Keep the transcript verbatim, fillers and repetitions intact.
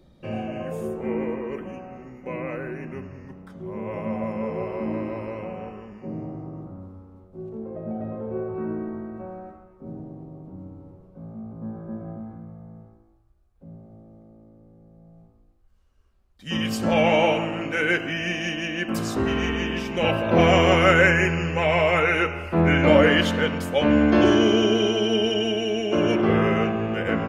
Die Sonne hebt sich noch einmal, leuchtend vom Boden empor.